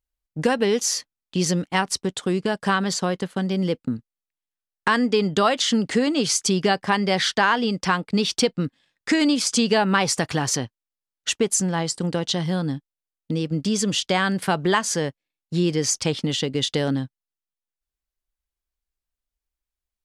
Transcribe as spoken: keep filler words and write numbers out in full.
Goebbels, diesem Erzbetrüger, kam es heute von den Lippen. An den deutschen Königstiger kann der Stalin-Tank nicht tippen. Königstiger Meisterklasse. Spitzenleistung deutscher Hirne. Neben diesem Stern verblasse jedes technische Gestirne.